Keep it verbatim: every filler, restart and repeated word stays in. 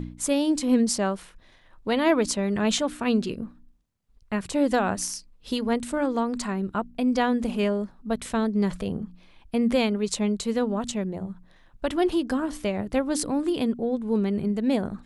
saying to himself, "When I return, I shall find you." After thus, he went for a long time up and down the hill, but found nothing, and then returned to the water-mill. But when he got there, there was only an old woman in the mill.